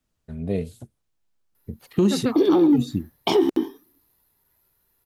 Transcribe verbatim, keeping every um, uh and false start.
근데 표시? 어. 표시.